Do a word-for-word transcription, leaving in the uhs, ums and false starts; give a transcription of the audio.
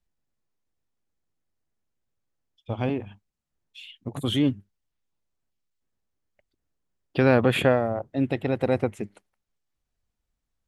صحيح. اكسجين. كده يا باشا، انت كده تلاتة ستة.